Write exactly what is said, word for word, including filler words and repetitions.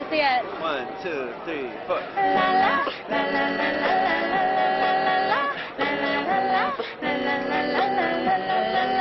See it. One, two, three, four. La la la la la la la la la la la la la la la la la la la.